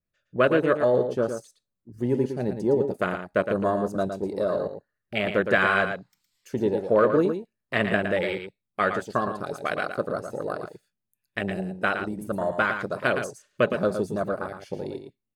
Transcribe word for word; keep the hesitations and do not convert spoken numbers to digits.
Whether they're all just really trying to deal with the fact that their mom was mentally ill and their dad treated it horribly, and then they are just traumatized by that for the rest of their life. And then that leads them all back to the house, but the house was never actually